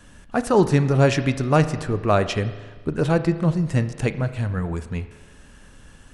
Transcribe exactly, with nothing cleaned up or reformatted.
I told him that I should be delighted to oblige him, but that I did not intend to take my camera with me.